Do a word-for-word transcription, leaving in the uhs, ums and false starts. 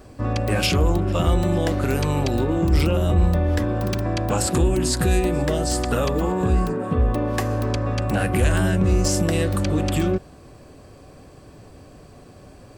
Я шел по мокрым лужам, по скользкой мостовой, ногами снег утюг.